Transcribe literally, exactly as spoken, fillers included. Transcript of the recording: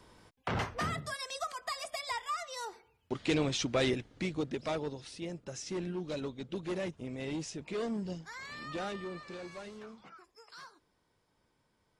¡Ah, tu enemigo mortal está en la radio! ¿Por qué no me chupáis el pico? Te pago doscientas, cien lucas, lo que tú queráis. Y me dice, ¿qué onda? Ah. Ya, yo entré al baño.